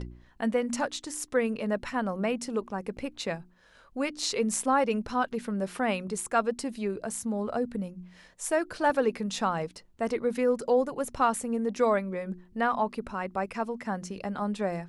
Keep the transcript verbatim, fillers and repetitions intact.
and then touched a spring in a panel made to look like a picture, which, in sliding partly from the frame, discovered to view a small opening, so cleverly contrived that it revealed all that was passing in the drawing-room now occupied by Cavalcanti and Andrea.